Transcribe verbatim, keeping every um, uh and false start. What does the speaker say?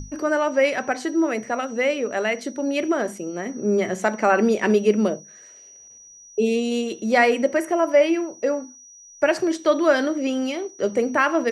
E quando ela veio, a partir do momento que ela veio, ela é tipo minha irmã, assim, né? Minha- sabe aquela ami- amiga irmã? E, e aí, depois que ela veio, eu praticamente todo ano vinha, eu tentava ver